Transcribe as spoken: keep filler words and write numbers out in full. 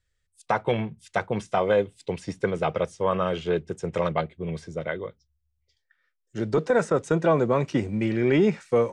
v takom, v takom stave, v tom systéme zapracovaná, že tie centrálne banky budú musieť zareagovať. Že doteraz sa centrálne banky mýlili v